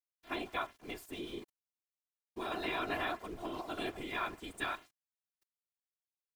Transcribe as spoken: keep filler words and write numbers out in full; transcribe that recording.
ให้กับเมสซี่ว่าแล้วนะฮะคุณพ่อก็เลยพยายามที่จะ